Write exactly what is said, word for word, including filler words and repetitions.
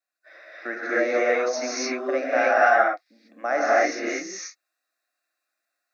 Porque aí eu consigo treinar mais vezes